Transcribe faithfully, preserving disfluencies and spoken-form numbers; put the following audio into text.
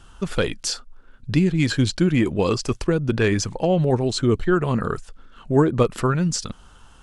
The Fates, deities whose duty it was to thread the days of all mortals who appeared on earth, were it but for an instant.